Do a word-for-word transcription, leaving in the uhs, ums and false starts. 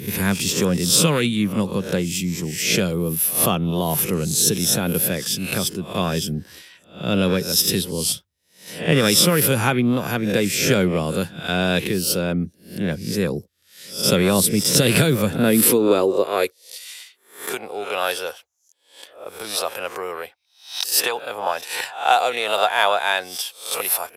If you have just joined in, sorry you've not got Dave's usual show of fun, laughter and silly sound effects and custard pies and... Oh no, wait, that's Tiswas. Anyway, sorry for having not having Dave's show, rather, because, uh, um, you know, he's ill. So he asked me to take over, knowing full well that I couldn't organise a, a booze up in a brewery. Still, never mind. Uh, only another hour and twenty-five minutes.